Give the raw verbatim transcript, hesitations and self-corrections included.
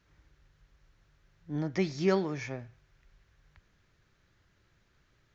надоел уже